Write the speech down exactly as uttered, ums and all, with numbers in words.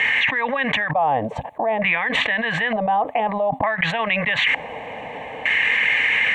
Real wind turbines. Randy Arnsten is in the Mount Antelope Park zoning district.